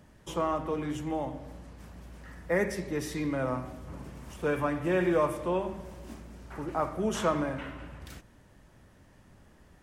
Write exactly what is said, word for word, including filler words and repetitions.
Ανατολισμό. Έτσι και σήμερα, στο Ευαγγέλιο αυτό που ακούσαμε